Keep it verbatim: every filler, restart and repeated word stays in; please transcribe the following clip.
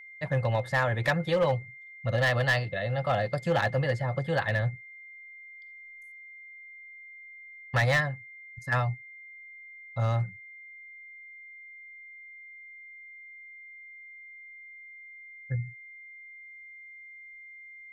Các phim cùng một sao thì bị cấm chiếu luôn. Mà từ nay bữa nay lại nó có lại có chiếu lại, tôi biết tại sao có chiếu lại nữa. Mà nha, sao? Ờ,